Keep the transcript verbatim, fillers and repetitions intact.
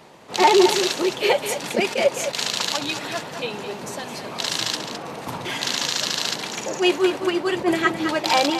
And wicket, wicket. Are you happy in centre? We, we, we would have been happy with any